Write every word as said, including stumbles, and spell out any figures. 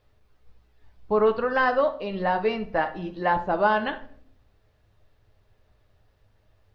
Por otro lado, en La Venta y La Sabana,